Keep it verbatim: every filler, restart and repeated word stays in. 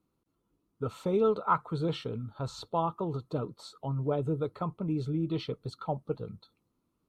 The failed acquisition has sparkled doubts on whether the company's leadership is competent.